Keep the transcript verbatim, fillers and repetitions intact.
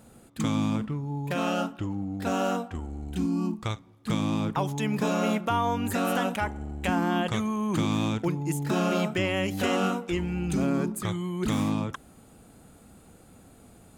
Kadu, Kadu, Kadu, Kakadu. Auf dem Gummibaum sitzt ein Kakadu und isst Gummibärchen immer zu.